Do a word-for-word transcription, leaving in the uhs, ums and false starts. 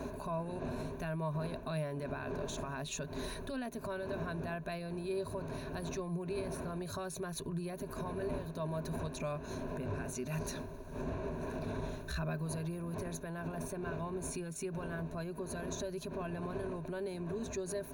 کاو در ماه‌های آینده برداشت خواهد شد. دولت کانادا هم در بیانیه خود از جمهوری اسلامی خواست مسئولیت کامل اقدامات خود را بپذیرد. خبرگزاری رویترز به نقل از سه مقام سیاسی بلندپایه گزارش داده که پارلمان لبنان امروز جوزف